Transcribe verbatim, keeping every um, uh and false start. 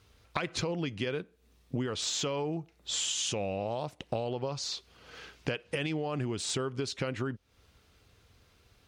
I totally get it. We are so soft, all of us, that anyone who has served this country